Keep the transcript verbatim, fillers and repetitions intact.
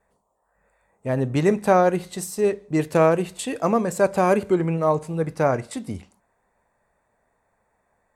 Yani bilim tarihçisi bir tarihçi ama mesela tarih bölümünün altında bir tarihçi değil.